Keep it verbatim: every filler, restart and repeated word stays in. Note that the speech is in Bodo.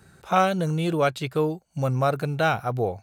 फा नोंनि रूवाथिखौ मोनमारगोनदा आब'?